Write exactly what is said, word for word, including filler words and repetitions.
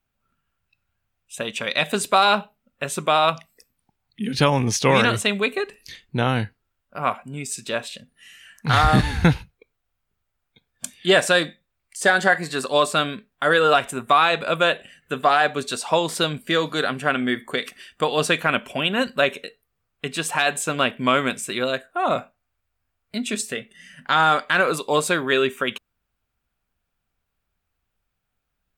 Seicho Efesbar, Esabar. You're telling the story. Have you not seen Wicked? No. Oh, new suggestion. Um, yeah, so soundtrack is just awesome. I really liked the vibe of it. The vibe was just wholesome, feel good. I'm trying to move quick, but also kind of poignant. Like, it just had some like moments that you're like, oh, interesting. Uh, and it was also really freaking.